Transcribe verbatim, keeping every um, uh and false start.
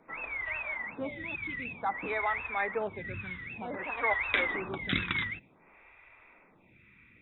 There's more kiddie stuff here once my daughter doesn't have her frock so she doesn't